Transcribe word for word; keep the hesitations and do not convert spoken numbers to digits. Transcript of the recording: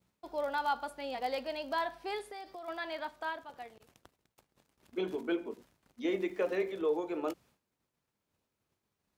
तो कोरोना वापस नहीं आएगा, लेकिन एक बार फिर से कोरोना ने रफ्तार पकड़ ली। बिल्कुल बिल्कुल यही दिक्कत है कि लोगों के मन